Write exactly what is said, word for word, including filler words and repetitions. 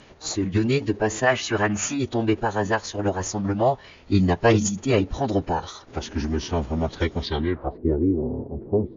Ce lyonnais de passage sur Annecy est tombé par hasard sur le rassemblement et il n'a pas hésité à y prendre part. Parce que je me sens vraiment très concerné par ce qui arrive en, en France.